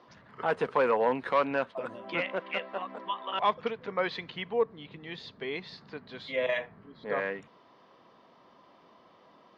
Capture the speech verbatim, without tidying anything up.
I had to play the long con there. Get, get fucked, butler. I've put it to mouse and keyboard, and you can use space to just yeah, do stuff. Yeah.